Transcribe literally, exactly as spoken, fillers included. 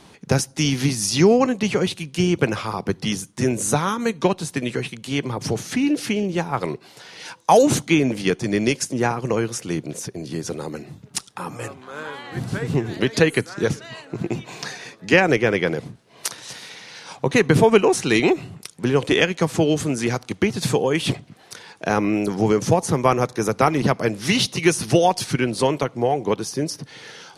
dass die Visionen, die ich euch gegeben habe, die, den Same Gottes, den ich euch gegeben habe vor vielen, vielen Jahren, aufgehen wird in den nächsten Jahren eures Lebens. In Jesu Namen. Amen. Amen. We take it. Yes. Gerne, gerne, gerne. Okay, bevor wir loslegen, will ich noch die Erika vorrufen. Sie hat gebetet für euch. Ähm, wo wir im Pforzheim waren, hat gesagt, Daniel, ich habe ein wichtiges Wort für den Sonntagmorgen Gottesdienst.